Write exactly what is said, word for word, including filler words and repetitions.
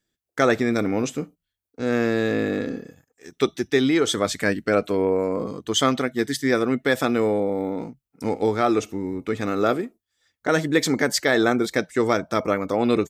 Καλά, εκεί δεν ήταν μόνος του. Ε, το, τε, τελείωσε βασικά εκεί πέρα το, το soundtrack, γιατί στη διαδρομή πέθανε ο, ο, ο Γάλλος που το είχε αναλάβει. Καλά, έχει μπλέξει με κάτι Skylanders, κάτι πιο βαρυτά πράγματα. Honor of